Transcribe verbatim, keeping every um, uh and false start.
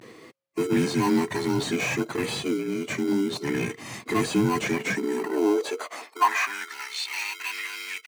Вблизи он оказался еще красивее, чем мы знали. Красиво очерченный ротик, большие глаза, обрамленные